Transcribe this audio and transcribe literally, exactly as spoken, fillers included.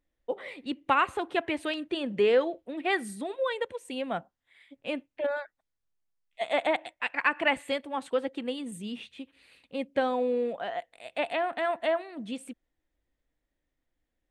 e passa o que a pessoa entendeu, um resumo ainda por cima. Então, é- é- é- a- acrescenta umas coisas que nem existe. Então, é, é, é, é é um disse